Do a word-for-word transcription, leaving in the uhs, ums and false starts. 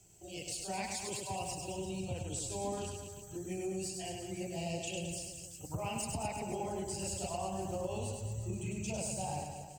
It extracts responsibility, but it restores, renews, and reimagines. The Bronze Plaque Award exists to honor those who do just that.